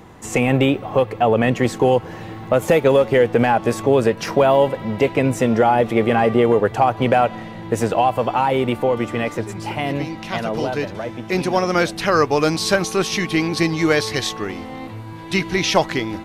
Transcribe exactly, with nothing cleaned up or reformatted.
Sandy Hook Elementary School. Let's take a look here at the map. This school is at twelve Dickinson Drive, to give you an idea where we're talking about. This is off of I eighty-four between exits ten and eleven. Right into one of the most terrible and senseless shootings in U S history. Deeply shocking.